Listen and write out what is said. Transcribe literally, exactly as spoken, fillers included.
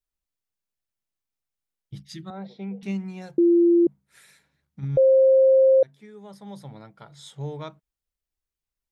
一番真剣にやうん、野球はそもそもなんか、小学